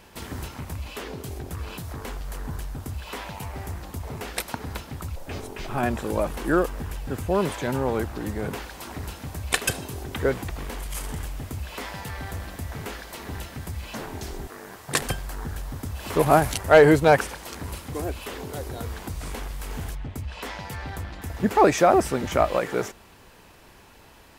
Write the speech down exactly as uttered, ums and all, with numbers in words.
High and to the left. Your your form's generally pretty good. Good. Still high. All right, who's next? Go ahead. You probably shot a slingshot like this.